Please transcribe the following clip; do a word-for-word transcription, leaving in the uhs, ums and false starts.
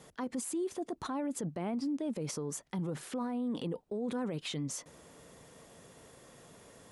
I perceived that the pirates abandoned their vessels and were flying in all directions.